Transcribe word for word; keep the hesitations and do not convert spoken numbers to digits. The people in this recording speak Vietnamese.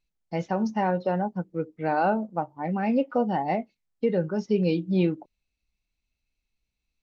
Hãy sống sao cho nó thật rực rỡ và thoải mái nhất có thể, chứ đừng có suy nghĩ nhiều